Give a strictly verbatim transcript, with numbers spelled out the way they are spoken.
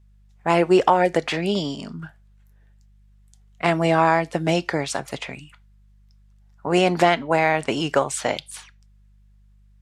right? We are the dream, and we are the makers of the dream. We invent where the eagle sits.